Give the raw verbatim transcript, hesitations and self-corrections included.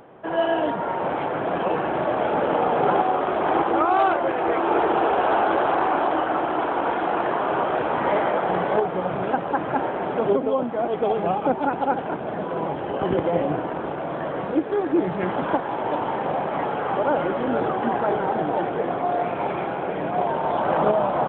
我那有一天你在哪里？